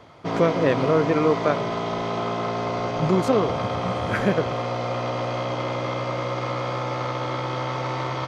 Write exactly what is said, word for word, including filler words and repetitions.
Qua có thể mà nói video qua đủ solo.